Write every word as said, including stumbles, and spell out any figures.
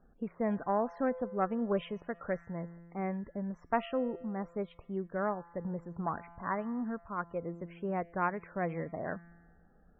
He sends all sorts of loving wishes for Christmas, and in a special message to you girls, said Missus March, patting her pocket as if she had got a treasure there.